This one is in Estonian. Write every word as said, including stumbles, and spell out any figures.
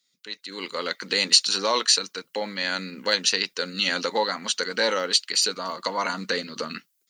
Briti julgeolekuteenistused algselt, et pommi on valmis ehitanud nii-öelda kogemustega terrorist, kes seda ka varem teinud on.